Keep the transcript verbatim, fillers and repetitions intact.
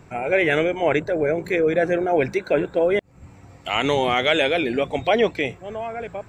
Hágale, ya nos vemos ahorita, weón, que voy a ir a hacer una vueltica, yo todo bien. Ah, no, hágale, hágale, ¿lo acompaño o qué? No, no, hágale, papá.